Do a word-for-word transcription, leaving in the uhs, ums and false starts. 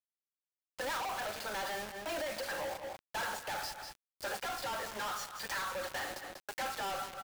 So now, I want you to imagine something very difficult. That's the scout. So the scout's job is not to attack or defend. The scout's job